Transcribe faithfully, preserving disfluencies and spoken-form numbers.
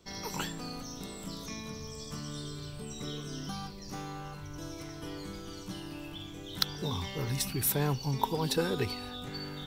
Well, at least we found one quite early.